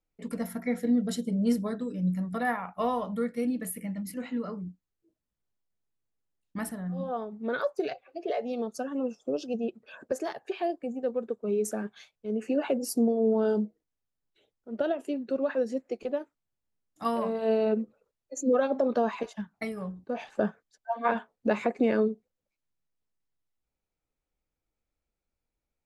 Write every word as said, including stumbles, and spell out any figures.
انتوا كده فاكره فيلم الباشا تلميذ برضو؟ يعني كان طالع اه دور تاني بس كان تمثيله حلو قوي مثلا. اه، ما انا قصدي الحاجات القديمه بصراحه، انا مش شفتلوش جديد. بس لا، في حاجات جديده برضو كويسه. يعني في واحد اسمه، كان طالع فيه بدور واحده ست كده. اه آه اسمه رغده متوحشه. ايوه. تحفه بصراحه، ضحكني قوي.